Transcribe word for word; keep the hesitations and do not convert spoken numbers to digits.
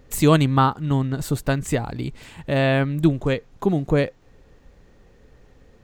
ma non sostanziali. Eh, dunque, comunque